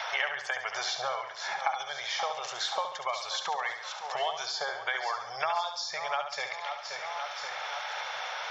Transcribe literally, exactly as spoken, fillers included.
everything, but this note, out of the many shelters we spoke to about the story, one that said they were not seeing an uptick.